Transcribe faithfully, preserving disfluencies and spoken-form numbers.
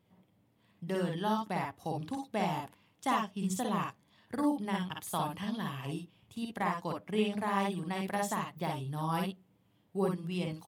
เดินลอกแบบผมทุกแบบจากหินสลักรูปนางอัปสรทั้งหลายที่ปรากฏเรียงรายอยู่ในปราสาทใหญ่น้อยวนเวียน